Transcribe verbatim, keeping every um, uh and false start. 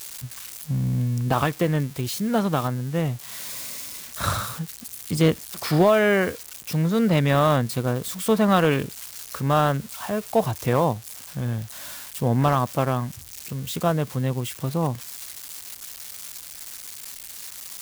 음, 나갈 때는 되게 신나서 나갔는데 하, 이제 구월 중순 되면 제가 숙소 생활을 그만할 것 같아요. 네, 좀 엄마랑 아빠랑 좀 시간을 보내고 싶어서